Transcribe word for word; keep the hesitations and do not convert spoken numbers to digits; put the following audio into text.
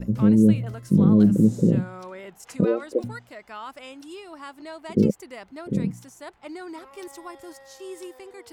Honestly, it looks flawless. So it's two hours before kickoff, and you have no veggies to dip, no drinks to sip, and no napkins to wipe those cheesy fingertips.